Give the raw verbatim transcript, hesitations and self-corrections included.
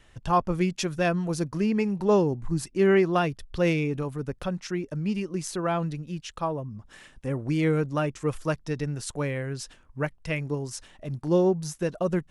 Atop of each of them was a gleaming globe whose eerie light played over the country immediately surrounding each column, their weird light reflected in the squares, rectangles, and globes that other